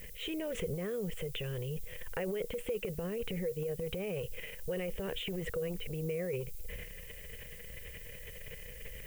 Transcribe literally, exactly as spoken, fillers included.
"She knows it now," said Johnny. "I went to say goodbye to her the other day when I thought she was going to be married.